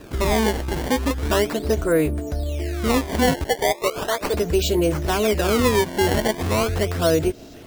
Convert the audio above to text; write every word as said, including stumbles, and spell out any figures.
I am a specific folk of the group. Let's note that the classification is valid only if the code is